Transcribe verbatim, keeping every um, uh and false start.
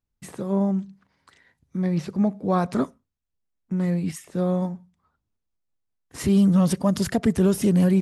visto, me he visto como cuatro, me he visto, sí, no sé cuántos capítulos tiene ahorita.